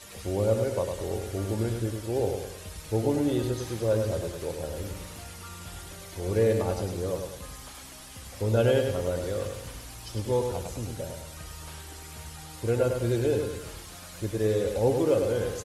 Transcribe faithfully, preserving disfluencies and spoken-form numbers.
구원함을 받고 복음을 들고 복음을 위해서 수고한 자들 또한 돌에 맞으며 고난을 당하며 죽어갔습니다. 그러나 그들은 그들의 억울함을